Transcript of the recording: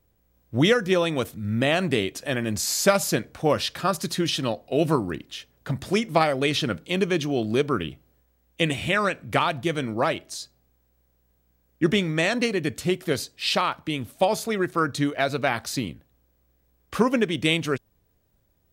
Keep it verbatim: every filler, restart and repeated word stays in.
We are dealing with mandates and an incessant push, constitutional overreach, complete violation of individual liberty, inherent God-given rights. You're being mandated to take this shot being falsely referred to as a vaccine, proven to be dangerous.